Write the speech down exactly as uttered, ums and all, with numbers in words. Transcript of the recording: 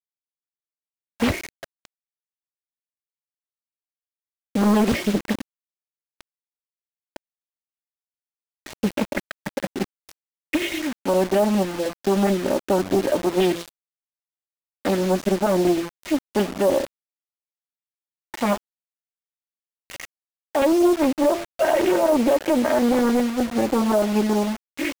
هو ده من ضمن توضيح أبو غير المصرف عليه. أيوة بالظبط، أيوة ده كان أنا بالظبط بعمله.